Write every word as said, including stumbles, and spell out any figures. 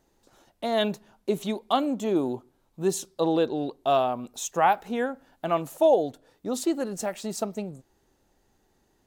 And if you undo this a little um, strap here and unfold, you'll see that it's actually something